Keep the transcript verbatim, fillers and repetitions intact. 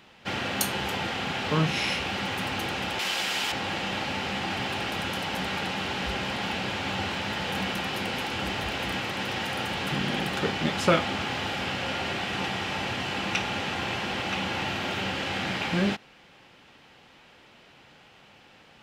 Push. And quick mix up. Okay.